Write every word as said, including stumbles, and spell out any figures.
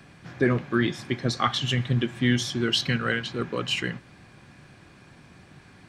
they don't breathe because oxygen can diffuse through their skin right into their bloodstream.